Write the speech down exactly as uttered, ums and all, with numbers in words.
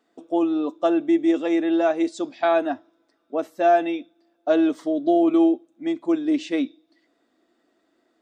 القلب بغير الله سبحانه، والثاني الفضول من كل شيء.